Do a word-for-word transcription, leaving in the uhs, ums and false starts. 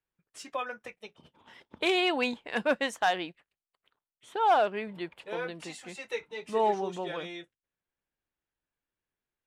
Petit problème technique. Eh oui, ça arrive. Ça arrive, des petits problèmes techniques. Un petit souci technique, c'est bon, des choses bon, qui bon, arrivent.